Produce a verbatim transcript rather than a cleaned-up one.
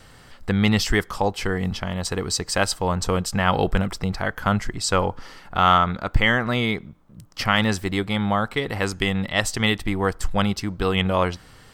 The Ministry of Culture in China said it was successful, and so it's now open up to the entire country. So um, apparently China's video game market has been estimated to be worth twenty-two billion dollars.